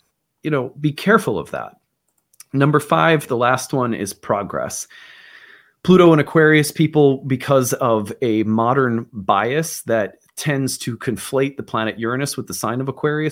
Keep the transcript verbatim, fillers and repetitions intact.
you know, be careful of that. Number five, the last one, is progress. Pluto and Aquarius people, because of a modern bias that tends to conflate the planet Uranus with the sign of Aquarius,